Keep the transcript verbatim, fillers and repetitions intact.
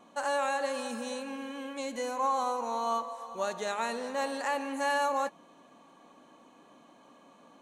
عليهم مدرارا وجعلنا الأنهار